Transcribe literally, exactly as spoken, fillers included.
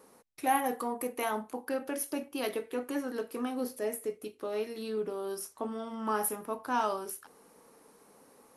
Claro, como que te da un poco de perspectiva. Yo creo que eso es lo que me gusta de este tipo de libros, como más enfocados